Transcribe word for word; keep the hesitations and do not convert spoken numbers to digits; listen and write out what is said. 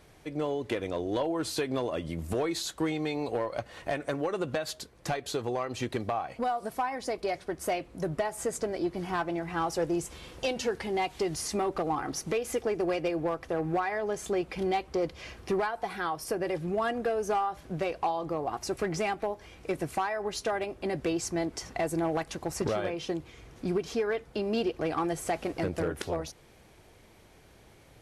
Signal, getting a lower signal, a voice screaming, or and, and what are the best types of alarms you can buy? Well, the fire safety experts say the best system that you can have in your house are these interconnected smoke alarms. Basically, the way they work, they're wirelessly connected throughout the house so that if one goes off, they all go off. So, for example, if the fire were starting in a basement as an electrical situation, right, you would hear it immediately on the second and, and third, third floors.